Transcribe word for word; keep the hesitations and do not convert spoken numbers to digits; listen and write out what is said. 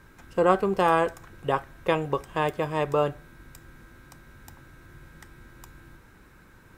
Sau đó chúng ta đặt căn bậc hai cho hai bên.